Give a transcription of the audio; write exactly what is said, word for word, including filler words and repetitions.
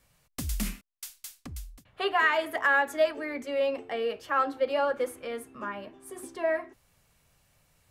Hey guys, uh, today we're doing a challenge video. This is my sister.